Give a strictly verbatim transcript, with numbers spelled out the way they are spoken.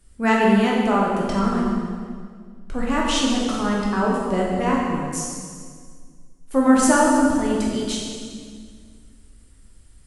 Raggedy Ann thought at the time. Perhaps she had climbed out of bed backwards. For Marcella complained to each